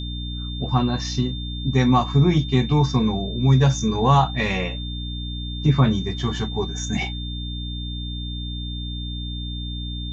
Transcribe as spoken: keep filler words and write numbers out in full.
お話で、まあ古いけど、その思い出すのは、えー、ティファニーで朝食をですね。